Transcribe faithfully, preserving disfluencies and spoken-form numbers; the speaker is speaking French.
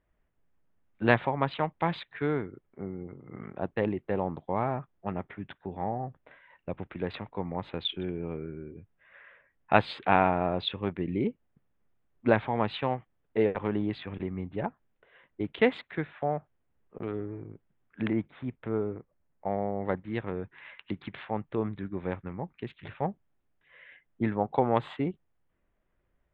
L'information passe que, heu, à tel et tel endroit, on n'a plus de courant, la population commence à se, heu, à s à se rebeller. L'information est relayée sur les médias et qu'est-ce que font, heu, l'équipe, heu, on va dire, heu, l'équipe fantôme du gouvernement? Qu'est-ce qu'ils font? Ils vont commencer